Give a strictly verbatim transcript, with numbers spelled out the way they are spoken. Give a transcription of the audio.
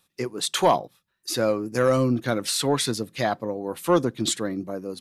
it was twelve. So their own kind of sources of capital were further constrained by those